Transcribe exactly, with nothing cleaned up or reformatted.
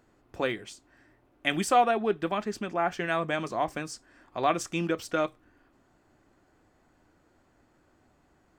players. And we saw that with Devontae Smith last year in Alabama's offense. A lot of schemed up stuff.